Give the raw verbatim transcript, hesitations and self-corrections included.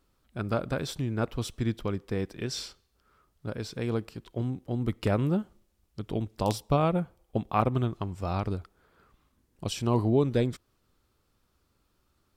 En dat, dat is nu net wat spiritualiteit is. Dat is eigenlijk het on, onbekende, het ontastbare, omarmen en aanvaarden. Als je nou gewoon denkt,